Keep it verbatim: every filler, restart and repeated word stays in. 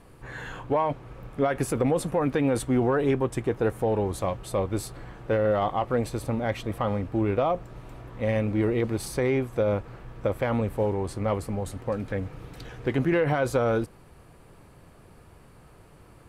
Well, like I said, the most important thing is we were able to get their photos up. So this, their uh, operating system actually finally booted up, and we were able to save the, the family photos, and that was the most important thing. The computer has a